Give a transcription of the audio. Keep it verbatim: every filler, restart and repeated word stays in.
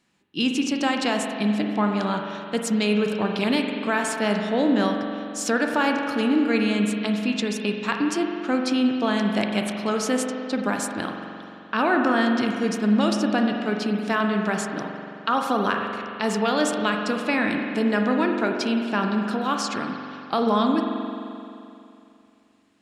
easy-to-digest infant formula that's made with organic, grass-fed whole milk, certified clean ingredients, and features a patented protein blend that gets closest to breast milk. Our blend includes the most abundant protein found in breast milk, alpha-lac, as well as lactoferrin, the number one protein found in colostrum, along with